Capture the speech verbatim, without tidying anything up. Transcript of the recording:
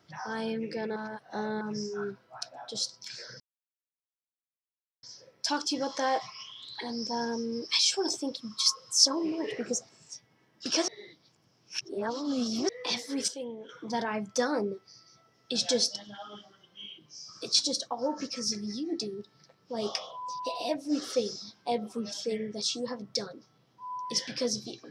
I am gonna um, just talk to you about that, and um, I just want to thank you just so much because because you know everything that I've done is just it's just all because of you, dude. Like everything, everything that you have done is because of you.